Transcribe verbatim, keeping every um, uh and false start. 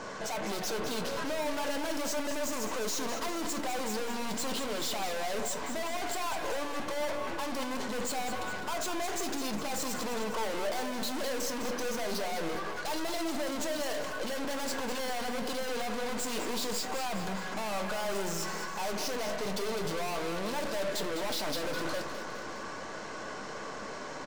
tablet or pig. No, madam, not just somebody else's question. I need to guys when you're taking a shower, right? The water will go underneath the tap, automatically passes through the hole, and yes, in the case of shower. And when you can tell it, then the rest of the day, I'm going to we should scrub. Oh, guys, I feel like they're doing it wrong. Not that to wash our because